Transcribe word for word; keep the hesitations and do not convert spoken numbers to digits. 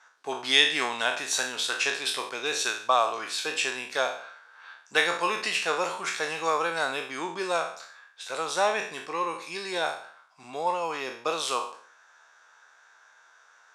pobjedio u natjecanju sa četiristo pedeset balovih svećenika, da ga politička vrhuška njegova vremena ne bi ubila, starozavjetni prorok Ilija morao je brzo